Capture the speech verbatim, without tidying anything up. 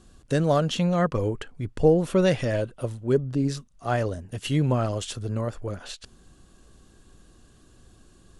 Then launching our boat, we pulled for the head of Whidbey's Island, a few miles to the northwest.